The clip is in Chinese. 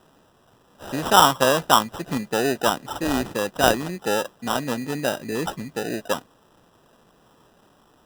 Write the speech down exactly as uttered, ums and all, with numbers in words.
时尚和纺织品博物馆是一所在英国南伦敦的流行博物馆。